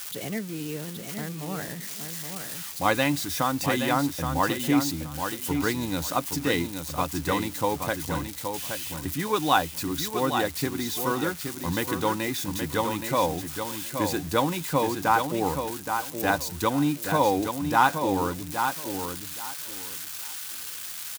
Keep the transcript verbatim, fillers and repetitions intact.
to interview you and to learn more. Learn more. My thanks to Shantae Young and Marty Casey for bringing us up to date about the Doneyco Pet Clinic. If you would like to explore the activities further or make a donation to Doneyco, visit doneyco dot org. That's doneyco dot org.